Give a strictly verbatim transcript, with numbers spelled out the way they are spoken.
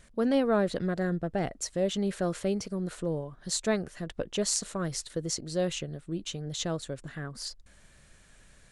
When they arrived at Madame Babette, Virginie fell fainting on the floor. Her strength had but just sufficed for this exertion of reaching the shelter of the house.